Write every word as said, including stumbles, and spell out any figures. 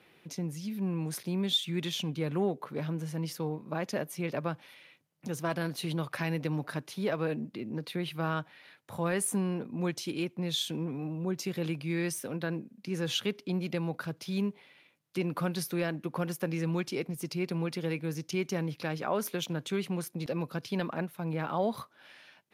intensiven muslimisch-jüdischen Dialog. Wir haben das ja nicht so weitererzählt, aber das war dann natürlich noch keine Demokratie, aber natürlich war Preußen multiethnisch, multireligiös und dann dieser Schritt in die Demokratien, den konntest du ja, du konntest dann diese Multiethnizität und Multireligiosität ja nicht gleich auslöschen. Natürlich mussten die Demokratien am Anfang ja auch